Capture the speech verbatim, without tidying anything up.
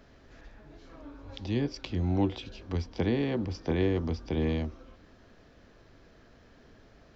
детские мультики быстрее быстрее быстрее